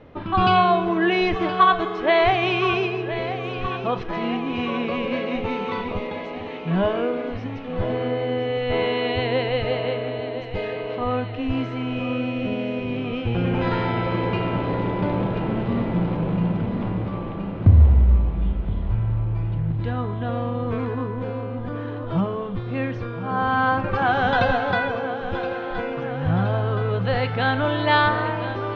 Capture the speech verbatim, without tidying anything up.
Only have a taste of tears, knows its best for kissing. You don't know how here's past. Now they cannot lie.